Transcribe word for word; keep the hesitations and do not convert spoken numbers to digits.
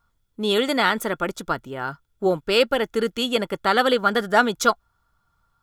நீ எழுதின ஆன்ஸர படிச்சு பாத்தியா? உன் பேப்பர திருத்தி எனக்கு தலைவலி வந்தது தான் மிச்சம்.